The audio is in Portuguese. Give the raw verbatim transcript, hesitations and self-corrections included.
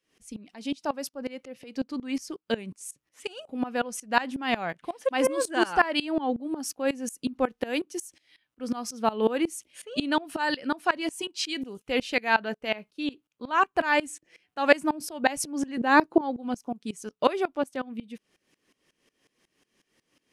Assim, a gente talvez poderia ter feito tudo isso antes. Sim. Com uma velocidade maior. Com certeza. Mas nos custariam algumas coisas importantes para os nossos valores. Sim. E não, vale, não faria sentido ter chegado até aqui lá atrás. Talvez não soubéssemos lidar com algumas conquistas. Hoje eu postei um vídeo